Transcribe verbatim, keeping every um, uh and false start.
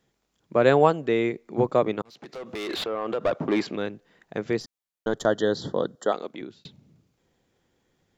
But then one day woke up in a hospital bed surrounded by policemen and facing criminal charges for drug abuse.